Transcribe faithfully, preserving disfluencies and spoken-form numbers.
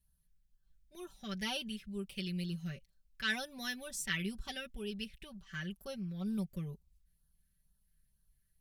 মোৰ সদায় দিশবোৰ খেলিমেলি হয় কাৰণ মই মোৰ চাৰিওফালৰ পৰিৱেশটো ভালকৈ মন নকৰোঁ।